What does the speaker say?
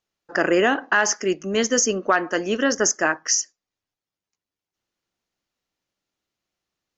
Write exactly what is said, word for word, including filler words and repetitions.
carrera ha escrit més de cinquanta llibres d'escacs.